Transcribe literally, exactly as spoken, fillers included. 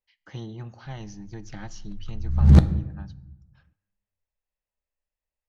可以用筷子就夹起一片就放嘴里的那种。